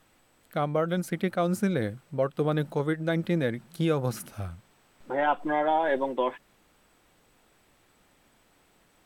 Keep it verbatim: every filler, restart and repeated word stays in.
কাম্বারডেন city কাউন্সিলে বর্তমানে Covid নাইন্টিনের কি অবস্থা? ভাই আপনারা এবং দশ